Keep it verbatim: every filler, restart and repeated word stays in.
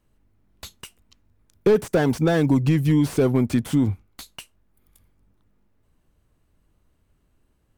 eight times nine go give you seventy-two.